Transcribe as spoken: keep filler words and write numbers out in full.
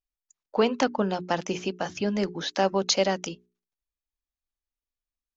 Cuenta con la participación de Gustavo Cerati.